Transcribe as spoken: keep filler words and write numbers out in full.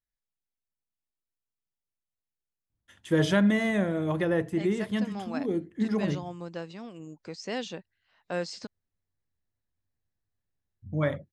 Tu vas jamais euh, regarder la télé, rien du Exactement, tout, ouais. euh, Tu une te mets genre journée. en mode avion ou que sais-je. Euh, si ton- Ouais.